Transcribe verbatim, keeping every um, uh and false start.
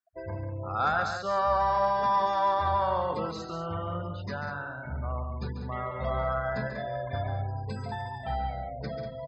I saw the sunshine on my life.